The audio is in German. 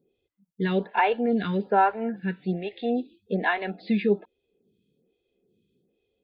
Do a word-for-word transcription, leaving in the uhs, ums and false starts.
Laut eigenen Aussagen hat sie Mickey in einem Psycho